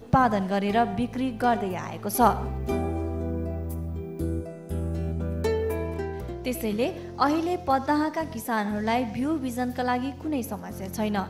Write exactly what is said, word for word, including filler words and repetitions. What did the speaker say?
उत्पादन गरेर बिक्री गर्दै आएको छ। त्यसैले अहिले पदनाहाका किसानहरूलाई बिउ बिजनका लागि कुनै समस्या छैन।